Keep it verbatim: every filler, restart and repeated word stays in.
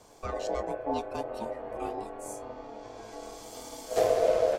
Должно быть никаких границ.